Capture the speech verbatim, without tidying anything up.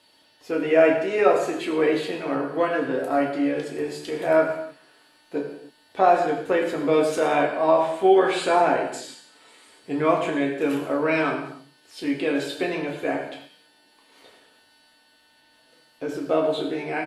So the ideal situation, or one of the ideas, is to have the positive plates on both sides, all four sides, and alternate them around so you get a spinning effect as the bubbles are being activated.